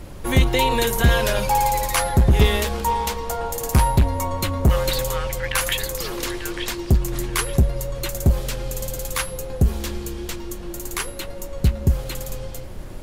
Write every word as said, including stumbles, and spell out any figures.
Everything designer, yeah. Squad Productions.